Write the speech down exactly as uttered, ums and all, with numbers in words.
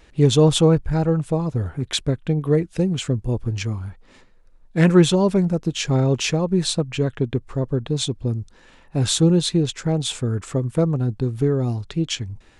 He is also a pattern father, expecting great things from Popenjoy, and resolving that the child shall be subjected to proper discipline as soon as he is transferred from feminine to virile teaching,